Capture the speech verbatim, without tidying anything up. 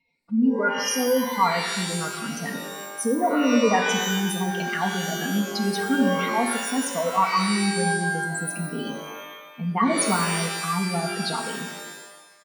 We work so hard creating our content, so we don't want to leave it up to things like an algorithm to determine how successful our online branding businesses can be. And that is why I love Kajabi.